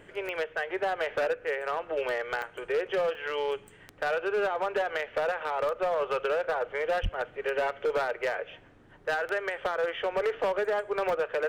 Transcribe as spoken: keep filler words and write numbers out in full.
نیمه سنگی در محور تهران، بومه، محدوده جاجرود، تردد روان در محور هرات و آزادراه قزوین رشت مسیر رفت و برگشت. در ضمن محورهای شمالی فاقد هر گونه مداخلت